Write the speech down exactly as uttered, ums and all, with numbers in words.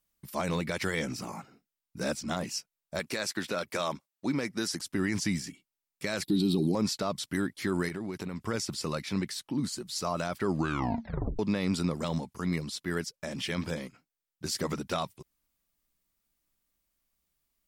you finally got your hands on. That's nice. At Caskers dot com, we make this experience easy. Caskers is a one-stop spirit curator with an impressive selection of exclusive, sought-after, rare names in the realm of premium spirits and champagne. Discover the top